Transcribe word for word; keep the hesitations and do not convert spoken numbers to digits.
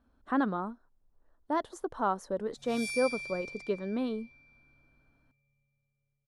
Panama. That was the password which James Gilverthwaite had given me.